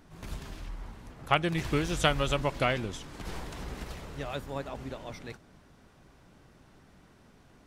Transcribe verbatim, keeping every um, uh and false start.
Kann dem nicht böse sein, weil es einfach geil ist. Ja, es war halt auch wieder Arschleck.